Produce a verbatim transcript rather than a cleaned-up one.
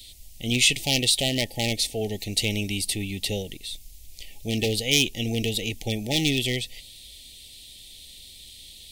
and you should find a StarMatronics folder containing these two utilities. Windows eight and Windows eight point one users